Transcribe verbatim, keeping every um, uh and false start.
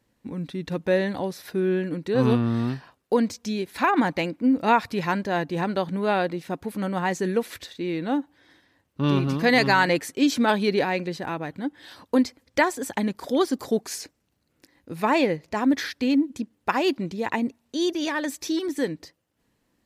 und die Tabellen ausfüllen und so. Mhm. Und die Farmer denken, ach, die Hunter, die haben doch nur, die verpuffen doch nur heiße Luft, die, ne? Die, mhm. die können ja gar nichts. Ich mache hier die eigentliche Arbeit, ne? Und das ist eine große Krux, weil damit stehen die beiden, die ja ein ideales Team sind,